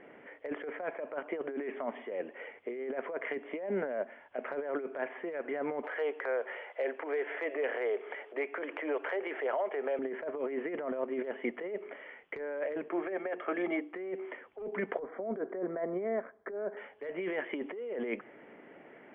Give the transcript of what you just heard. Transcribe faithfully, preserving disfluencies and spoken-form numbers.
elle se fasse à partir de l'essentiel. Et la foi chrétienne, à travers le passé, a bien montré qu'elle pouvait fédérer des cultures très différentes et même les favoriser dans leur diversité, qu'elle pouvait mettre l'unité au plus profond de telle manière que la diversité, elle est